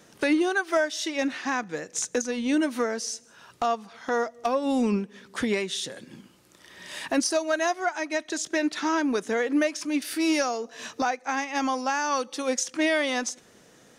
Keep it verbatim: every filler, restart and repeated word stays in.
The universe she inhabits is a universe of her own creation. And so whenever I get to spend time with her, it makes me feel like I am allowed to experience